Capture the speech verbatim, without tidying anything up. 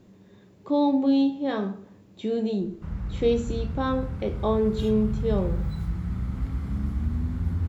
Koh Mui Hiang Julie Tracie Pang and Ong Jin Teong